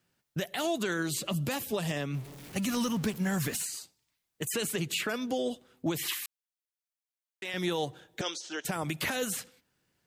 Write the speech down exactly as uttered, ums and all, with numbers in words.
the elders of Bethlehem, they get a little bit nervous. It says they tremble with fear. Samuel comes to their town because